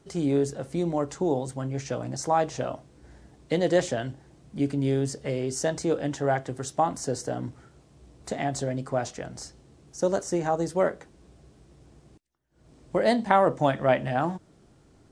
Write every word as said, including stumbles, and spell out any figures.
to use a few more tools when you're showing a slideshow. In addition, you can use a Sentio interactive response system to answer any questions. So let's see how these work. We're in PowerPoint right now.